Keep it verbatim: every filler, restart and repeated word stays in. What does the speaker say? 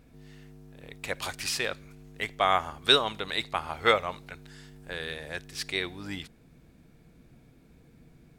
kan praktisere den. Ikke bare ved om det, men ikke bare har hørt om den, at det sker ude i